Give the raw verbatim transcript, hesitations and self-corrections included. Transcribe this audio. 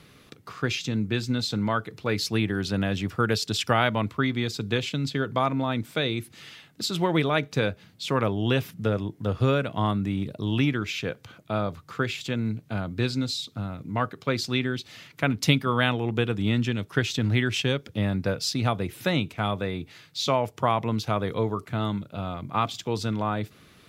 Christian business and marketplace leaders. And as you've heard us describe on previous editions here at Bottom Line Faith, this is where we like to sort of lift the the hood on the leadership of Christian uh, business, uh, marketplace leaders, kind of tinker around a little bit of the engine of Christian leadership and uh, see how they think, how they solve problems, how they overcome um, obstacles in life.